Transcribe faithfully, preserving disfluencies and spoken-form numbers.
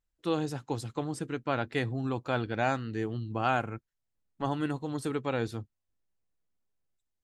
todas esas cosas. ¿Cómo se prepara? ¿Qué es un local grande, un bar? Más o menos, ¿cómo se prepara eso?